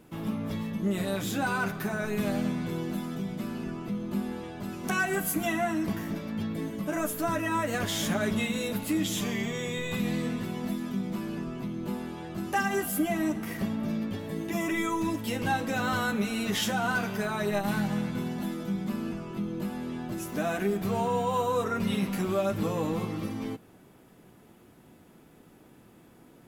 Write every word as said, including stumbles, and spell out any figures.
Nie żarkaje. Тает снег, растворяя шаги в тиши. Тает снег, переулки ногами шаркая. Старый дворник во двор.